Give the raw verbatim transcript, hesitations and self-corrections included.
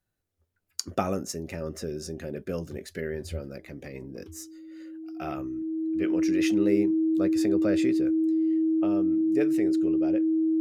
balance encounters and kind of build an experience around that campaign that's um, a bit more traditionally like a single player shooter. Um, the other thing that's cool about it